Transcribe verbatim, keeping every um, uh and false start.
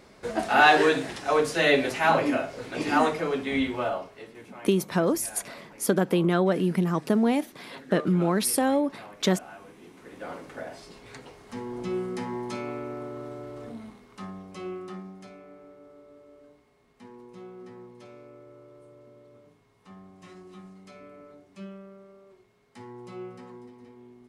I would, I would say Metallica. Metallica would do you well. If you're trying These posts, so that they know what you can help them with, but more so, just... I would be pretty darn impressed.